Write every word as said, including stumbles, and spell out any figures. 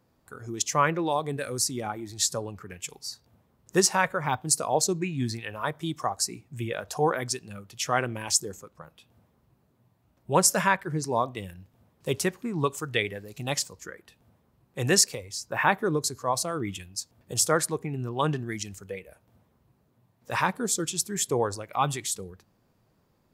who is trying to log into O C I using stolen credentials. This hacker happens to also be using an I P proxy via a Tor exit node to try to mask their footprint. Once the hacker has logged in, they typically look for data they can exfiltrate. In this case, the hacker looks across our regions and starts looking in the London region for data. The hacker searches through stores like Object Store